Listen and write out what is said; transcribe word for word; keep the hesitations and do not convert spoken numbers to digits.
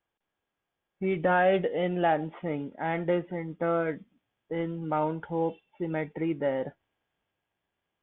He died in Lansing, and is interred in Mount Hope Cemetery there.